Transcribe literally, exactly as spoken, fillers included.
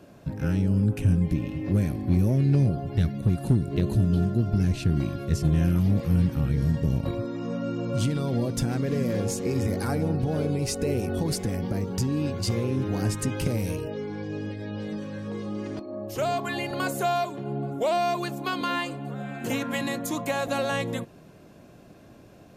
Iron can be. Well, we all know that Kweku, the Konongo Black Sherif, is now an Iron Boy. You know what time it is. It's the Iron Boy mixtape hosted by D J Wasti K. Trouble in my soul, war with my mind, keeping it together like the